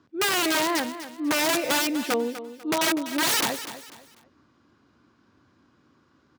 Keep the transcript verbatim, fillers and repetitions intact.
Marianne, my angel, my wife.